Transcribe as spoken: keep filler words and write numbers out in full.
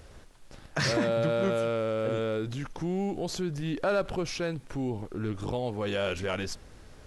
Euh, du coup, on se dit à la prochaine pour le grand voyage vers l'espace.